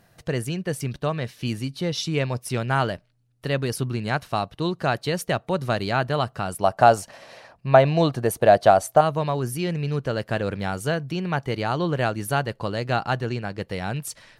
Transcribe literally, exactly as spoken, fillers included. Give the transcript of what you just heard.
prezintă simptome fizice și emoționale. Trebuie subliniat faptul că acestea pot varia de la caz la caz. Mai mult despre aceasta vom auzi în minutele care urmează din materialul realizat de colega Adelina Gătăianț